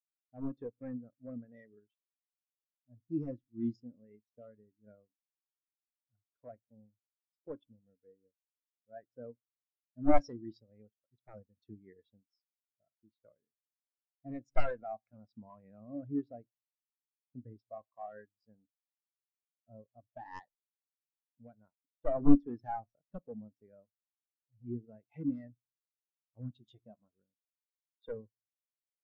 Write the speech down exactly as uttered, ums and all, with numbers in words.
I went to a friend, one of my neighbors, and he has recently started, you know, collecting sports memorabilia, right? So, and when I say recently, it's probably been two years since uh, he started. And it started off kind of small, you know, oh, here's like some baseball cards and a, a bat, and whatnot. So I went to his house a couple of months ago, and he was like, hey man, I want you to check out my room. So